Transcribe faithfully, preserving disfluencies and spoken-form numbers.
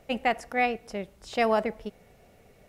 I think that's great to show other people